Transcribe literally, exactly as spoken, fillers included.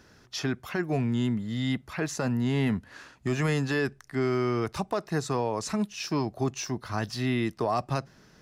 칠팔공님, 이이팔사님, 요즘에 이제 그 텃밭에서 상추, 고추, 가지, 또 아파트